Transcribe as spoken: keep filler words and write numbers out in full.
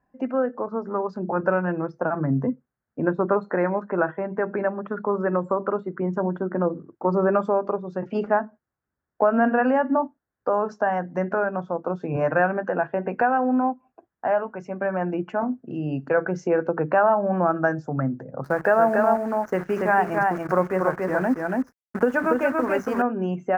tipo de cosas luego se encuentran en nuestra mente y nosotros creemos que la gente opina muchas cosas de nosotros y piensa muchas que nos- cosas de nosotros o se fija, cuando en realidad no, todo está dentro de nosotros y realmente la gente, cada uno, hay algo que siempre me han dicho y creo que es cierto que cada uno anda en su mente, o sea, cada, o sea, cada uno, uno se fija, se fija en sus en propias, propias acciones. acciones. Entonces yo creo Entonces, que yo tu creo que vecino ni se